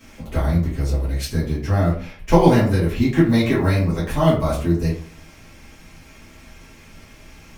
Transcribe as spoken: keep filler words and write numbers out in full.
dying because of an extended drought, told him that if he could make it rain with a cloudbuster, they'd